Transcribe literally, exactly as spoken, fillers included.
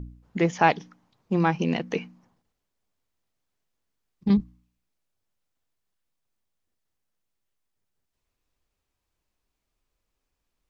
de sal, imagínate. Mm.